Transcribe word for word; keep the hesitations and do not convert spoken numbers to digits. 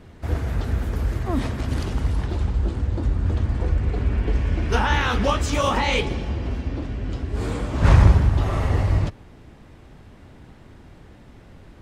The Hound, watch your head!